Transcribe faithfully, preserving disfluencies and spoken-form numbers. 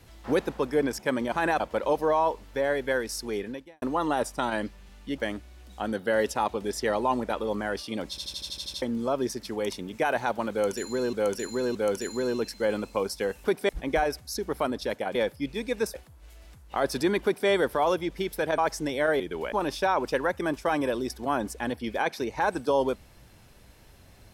with the goodness coming out, pineapple, but overall, very, very sweet. And again, one last time, you on the very top of this here, along with that little maraschino. In lovely situation. You gotta have one of those. It really those. It really those. It really looks great on the poster. Quick favor, and guys, super fun to check out. Yeah, if you do give this. All right, so do me a quick favor for all of you peeps that have box in the area. Either way, want a shot, which I'd recommend trying it at least once. And if you've actually had the Dole Whip